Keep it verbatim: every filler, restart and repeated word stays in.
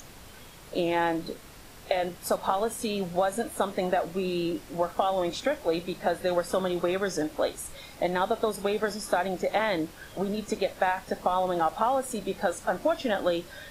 And and so policy wasn't something that we were following strictly because there were so many waivers in place. And now that those waivers are starting to end, we need to get back to following our policy because, unfortunately,